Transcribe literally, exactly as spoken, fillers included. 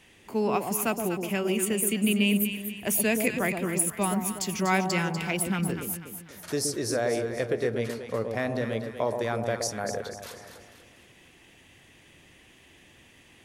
Call Officer Paul Kelly says Sydney needs a circuit breaker response to drive down case numbers. This is an epidemic or a pandemic of the unvaccinated.